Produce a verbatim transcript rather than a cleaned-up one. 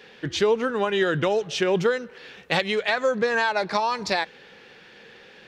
Your children, one of your adult children, have you ever been out of contact